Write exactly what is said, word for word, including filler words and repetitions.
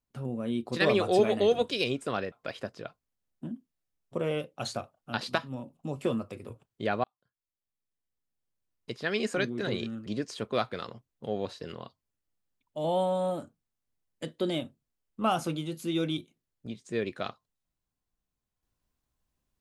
た方がいいことは間違いない。ちなみに応募、応募期限いつまでだった日立は。んこれ、明日。明日もう、もう今日になったけど。やば。え、ちなみにそれって何？技術職枠なの？応募してんのは。あー、えっとね、まあ、そう、技術より。技術よりか。